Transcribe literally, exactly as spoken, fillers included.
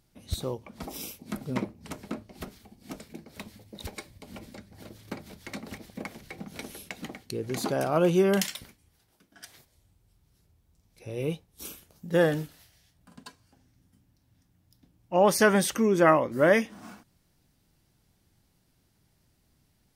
So, yun. Get this guy out of here. Okay. Then, all seven screws are out, right?